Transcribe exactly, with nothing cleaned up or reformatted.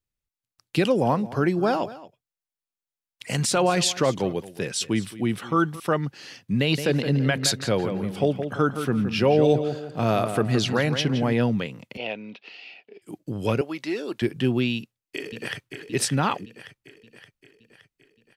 get along pretty well. And so I struggle with this. We've we've heard from Nathan in Mexico, and we've heard from Joel uh, from his ranch in Wyoming. And what do we do? Do, do we? It's not.